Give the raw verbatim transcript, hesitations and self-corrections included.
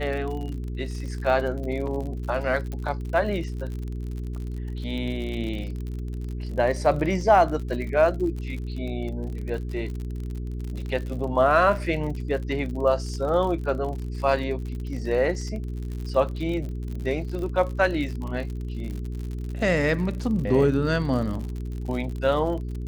é um desses caras meio anarcocapitalista que, que dá essa brisada, tá ligado? De que não devia ter, de que é tudo máfia e não devia ter regulação e cada um faria o que quisesse, só que dentro do capitalismo, né? Que é, é muito doido, é, né, mano? Ou então,